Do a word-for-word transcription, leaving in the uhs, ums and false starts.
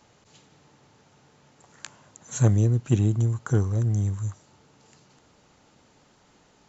замена переднего крыла нивы